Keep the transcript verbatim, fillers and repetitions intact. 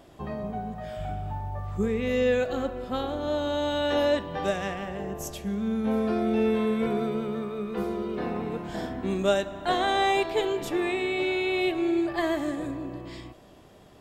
We're apart, that's true, but I can dream